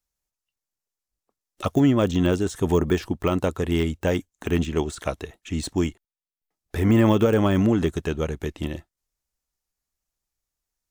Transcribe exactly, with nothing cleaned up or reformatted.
Acum imaginează-ți că vorbești cu planta căreia îi tai crengile uscate și îi spui: pe mine mă doare mai mult decât te doare pe tine.